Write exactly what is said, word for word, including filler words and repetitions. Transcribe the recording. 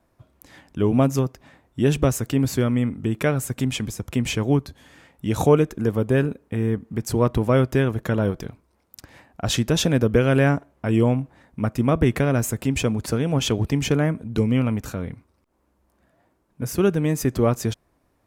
לעומת זאת, יש בעסקים מסוימים, בעיקר עסקים שמספקים שירות, יכולת לבדל אה, בצורה טובה יותר וקלה יותר. השיטה שנדבר עליה היום מתאימה בעיקר לעסקים שהמוצרים או השירותים שלהם דומים למתחרים. נסו לדמיין סיטואציה